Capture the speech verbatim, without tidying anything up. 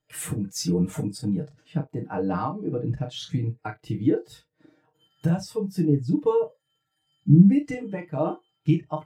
Funktion funktioniert. Ich habe den Alarm über den Touchscreen aktiviert. Das funktioniert super. Mit dem Wecker geht auch